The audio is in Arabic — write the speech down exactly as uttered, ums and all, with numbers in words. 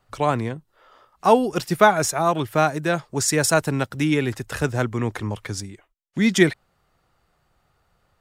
أوكرانيا أو ارتفاع أسعار الفائدة والسياسات النقدية اللي تتخذها البنوك المركزية. ويجي